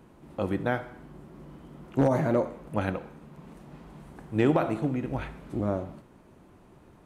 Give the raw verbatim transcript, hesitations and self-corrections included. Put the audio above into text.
ở Việt Nam ngoài Hà Nội. Ngoài Hà Nội. Nếu bạn ấy không đi nước ngoài. Vâng.